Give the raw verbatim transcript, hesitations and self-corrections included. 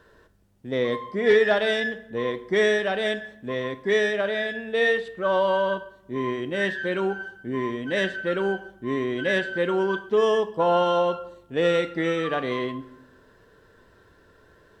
Le curaren, le curaren, le curaren l'esclop. Un esperou, un esperou, un esperou tout cop. Le curaren.